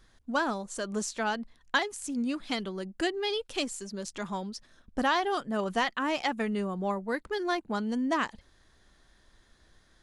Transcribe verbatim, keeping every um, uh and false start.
"Well," said Lestrade, "I've seen you handle a good many cases, Mister Holmes, but I don't know that I ever knew a more workmanlike one than that."